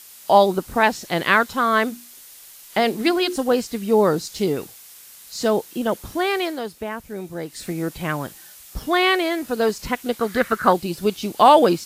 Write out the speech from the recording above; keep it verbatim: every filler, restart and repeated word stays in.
all the press and our time. And really, it's a waste of yours, too. So, you know, plan in those bathroom breaks for your talent. Plan in for those technical difficulties, which you always